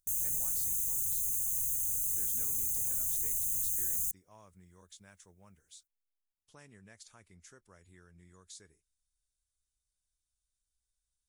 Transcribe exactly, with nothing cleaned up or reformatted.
N Y C Parks. There's no need to head upstate to experience the awe of New York's natural wonders. Plan your next hiking trip right here in New York City.